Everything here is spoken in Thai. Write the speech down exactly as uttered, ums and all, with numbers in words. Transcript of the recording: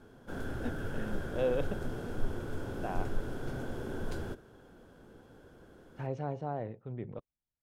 เออจ๋าใช่ใช่ใช่คุณบิ่มก็